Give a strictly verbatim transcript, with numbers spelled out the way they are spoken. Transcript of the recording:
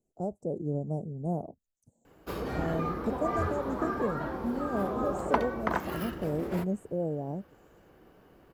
update you and let you know. Um, but then that got me thinking, yeah, there's so much soccer in this area.